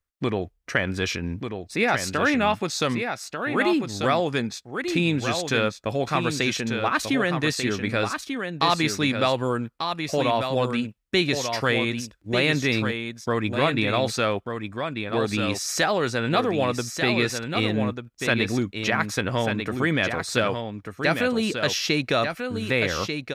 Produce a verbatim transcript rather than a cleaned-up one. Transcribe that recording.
little transition. Little so yeah, transition. starting off with some so yeah, starting pretty off with some relevant pretty teams relevant just to the whole conversation last year and this year because last year and this obviously year because Melbourne obviously pulled off Melbourne one of the biggest trades, landing trades, Brodie Grundy, and also Brodie Grundy, and were also the sellers, and another one of the biggest in one of the sending Luke Jackson home to Fremantle. So definitely a shake up there.